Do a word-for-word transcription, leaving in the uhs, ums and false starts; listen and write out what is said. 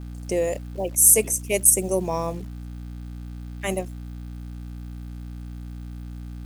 do it. Like six kids, single mom, kind of